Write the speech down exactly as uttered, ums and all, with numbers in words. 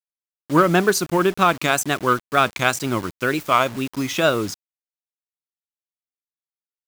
We're a member-supported podcast network broadcasting over thirty-five weekly shows